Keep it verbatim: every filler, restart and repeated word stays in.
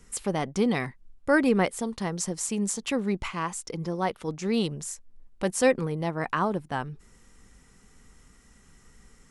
As for that dinner, Birdie might sometimes have seen such a repast in delightful dreams, but certainly never out of them.